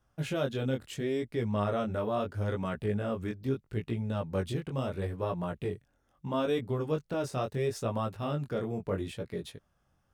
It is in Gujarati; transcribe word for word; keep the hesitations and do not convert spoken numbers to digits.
આશાજનક છે કે મારા નવા ઘર માટેના વિદ્યુત ફિટિંગના બજેટમાં રહેવા માટે મારે ગુણવત્તા સાથે સમાધાન કરવું પડી શકે છે.